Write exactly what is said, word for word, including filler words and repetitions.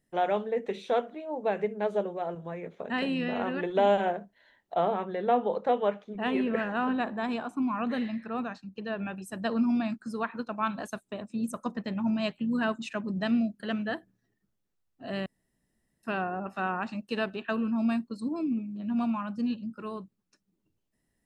على رملة الشاطئ وبعدين نزلوا بقى المَيّة، فكان أيوه عاملين رُحتِ لها آه، عاملين لها مؤتمر كبير. أيوه آه، لأ ده هي أصلًا معرضة للانقراض عشان كده ما بيصدقوا إن هم ينقذوا واحدة، طبعًا للأسف في ثقافة إن هم ياكلوها ويشربوا الدم والكلام ده. آآ ف فعشان كده بيحاولوا إن هم ينقذوهم لإن هم معرضين للانقراض.